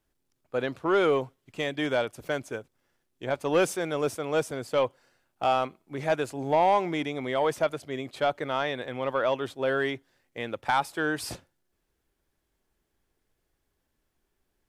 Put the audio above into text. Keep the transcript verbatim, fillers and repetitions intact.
But in Peru, you can't do that. It's offensive. You have to listen and listen and listen. And so um, we had this long meeting, and we always have this meeting, Chuck and I and, and one of our elders, Larry, and the pastors.